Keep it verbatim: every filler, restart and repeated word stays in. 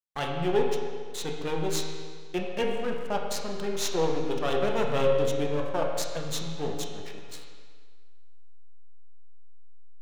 I knew it, said Clovis. In every fox-hunting story that I've ever heard, there's been a fox and some horse bushes.